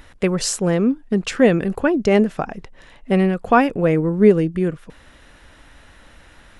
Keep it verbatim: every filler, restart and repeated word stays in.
They were slim and trim and quite dandified, and in a quiet way were really beautiful.